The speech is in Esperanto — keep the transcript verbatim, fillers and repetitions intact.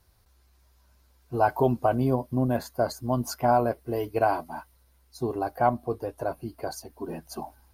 La kompanio nun estas mondskale plej grava sur la kampo de trafika sekureco.